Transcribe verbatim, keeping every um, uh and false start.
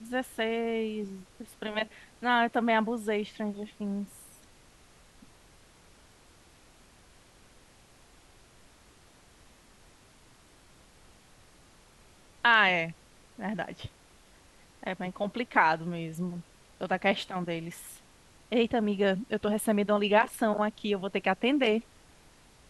dezesseis, os primeiros. Não, eu também abusei de Stranger Things. Ah, é. Verdade. É bem complicado mesmo. Toda a questão deles. Eita, amiga, eu tô recebendo uma ligação aqui, eu vou ter que atender.